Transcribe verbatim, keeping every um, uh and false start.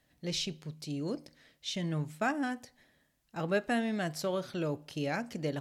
לשיפוטיות שנובעת הרבה פעמים מהצורך להוקיע כדי